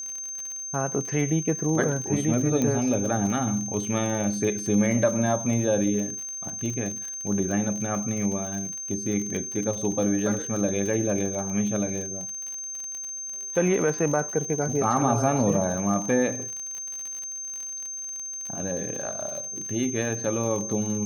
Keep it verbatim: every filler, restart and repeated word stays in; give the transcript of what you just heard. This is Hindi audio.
हाँ तो थ्री डी के थ्रू, बट थ्री डी उसमें की भी तो वजह इंसान से लग रहा है ना, उसमें से, सीमेंट अपने आप नहीं जा रही है। हाँ, ठीक है, वो डिजाइन अपने आप नहीं हुआ है, किसी एक व्यक्ति का सुपरविजन बट उसमें लगेगा ही लगेगा, हमेशा लगेगा। चलिए, वैसे बात करके काफी अच्छा काम लगा आसान हो आपसे। रहा है वहां पे। अरे यार ठीक है, चलो अब तुम